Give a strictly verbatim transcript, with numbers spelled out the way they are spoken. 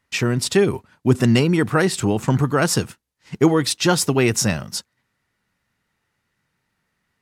insurance too, with the Name Your Price tool from Progressive. It works just the way it sounds.